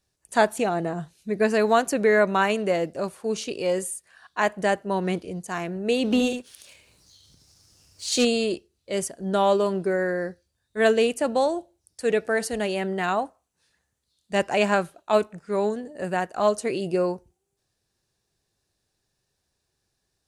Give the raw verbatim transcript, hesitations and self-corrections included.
Tatiana, because I want to be reminded of who she is at that moment in time. Maybe she is no longer relatable to the person I am now, that I have outgrown that alter ego.